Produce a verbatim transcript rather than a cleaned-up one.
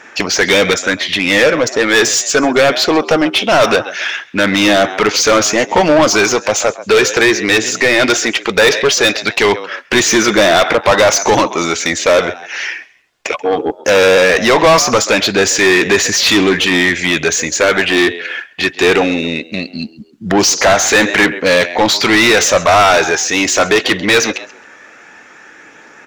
que você ganha bastante dinheiro, mas tem meses que você não ganha absolutamente nada. Na minha profissão, assim, é comum, às vezes, eu passar dois, três meses ganhando, assim, tipo, dez por cento do que eu preciso ganhar para pagar as contas, assim, sabe? Então, é, e eu gosto bastante desse, desse estilo de vida, assim, sabe? De, de ter um... um buscar sempre é, construir essa base, assim, saber que mesmo que